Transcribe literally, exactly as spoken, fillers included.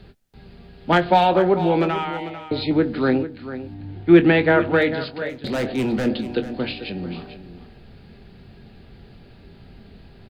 My father would womanize, he would drink, he would make outrageous claims like he invented the question mark.